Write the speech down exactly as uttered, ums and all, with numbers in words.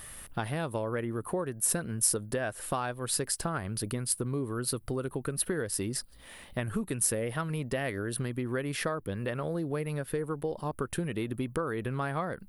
I have already recorded sentence of death five or six times against the movers of political conspiracies, and who can say how many daggers may be ready sharpened and only waiting a favorable opportunity to be buried in my heart?